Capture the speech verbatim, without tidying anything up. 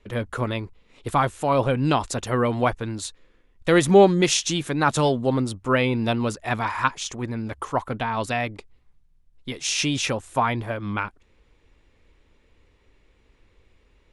At her cunning, if I foil her not at her own weapons. There is more mischief in that old woman's brain than was ever hatched within the crocodile's egg. Yet she shall find her match.